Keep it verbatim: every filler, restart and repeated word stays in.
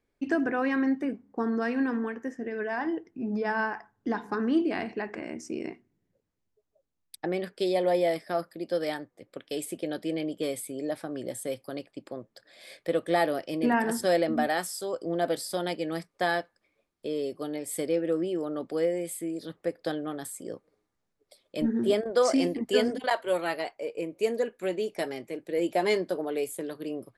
Pero obviamente cuando hay una muerte cerebral, ya la familia es la que decide. A menos que ella lo haya dejado escrito de antes, porque ahí sí que no tiene ni que decidir la familia, se desconecta y punto. Pero claro, en el Claro. caso del embarazo, una persona que no está eh, con el cerebro vivo no puede decidir respecto al no nacido. Ujú. Entiendo, Sí, entiendo entonces, la prórroga, eh, entiendo el predicament, el predicamento, como le dicen los gringos,